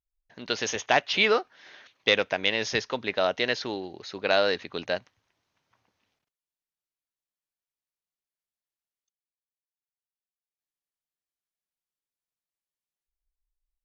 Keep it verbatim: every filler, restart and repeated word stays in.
Entonces está chido, pero también es, es complicado, tiene su, su grado de dificultad.